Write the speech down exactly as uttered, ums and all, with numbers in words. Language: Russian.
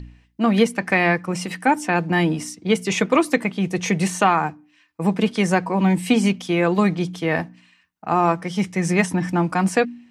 Ну, есть такая классификация, одна из. Есть еще просто какие-то чудеса, вопреки законам физики, логики, каких-то известных нам концептов.